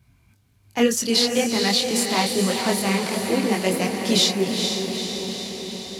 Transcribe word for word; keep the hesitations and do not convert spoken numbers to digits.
Először is érdemes tisztázni, hogy hazánk úgynevezett kis nép.